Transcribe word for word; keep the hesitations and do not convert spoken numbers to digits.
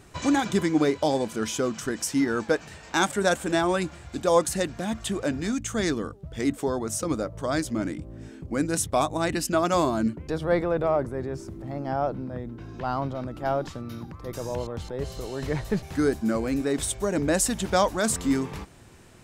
We're not giving away all of their show tricks here, but after that finale, the dogs head back to a new trailer, paid for with some of that prize money. When the spotlight is not on, just regular dogs, they just hang out and they lounge on the couch and take up all of our space, but we're good. Good knowing they've spread a message about rescue